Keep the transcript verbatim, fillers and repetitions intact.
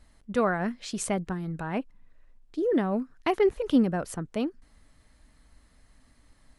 "Dora," she said by and by, "do you know, I've been thinking about something."